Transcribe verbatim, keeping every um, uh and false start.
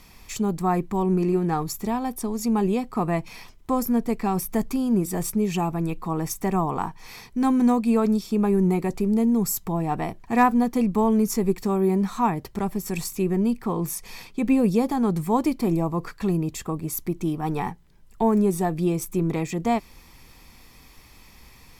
dva i pol milijuna Australaca uzima lijekove poznate kao statini za snižavanje kolesterola, no mnogi od njih imaju negativne nuspojave. Ravnatelj bolnice Victorian Heart, profesor Steven Nichols, je bio jedan od voditelja ovog kliničkog ispitivanja. On je za vijesti mreže D